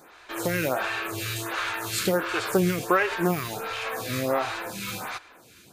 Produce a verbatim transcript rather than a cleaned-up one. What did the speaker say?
try to start this thing up right now. Uh,